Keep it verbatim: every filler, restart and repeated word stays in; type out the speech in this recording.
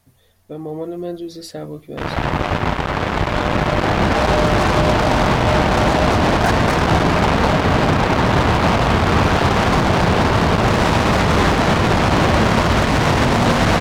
و مامان من روز سبک‌وزن